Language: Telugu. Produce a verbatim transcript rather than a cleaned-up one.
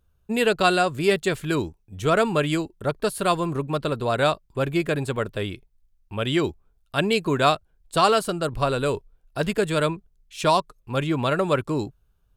అన్ని రకాల విఎచ్ఎఫ్లు జ్వరం మరియు రక్తస్రావం రుగ్మతల ద్వారా వర్గీకరించబడతాయి మరియు అన్నీ కూడా చాలా సందర్భాలలో అధిక జ్వరం, షాక్ మరియు మరణం వరకు.